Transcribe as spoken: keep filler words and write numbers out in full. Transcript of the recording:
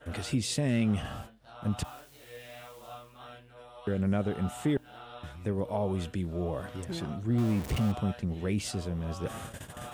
because he's saying until and another inferior, there will always be war. Yes. So really pinpointing racism as the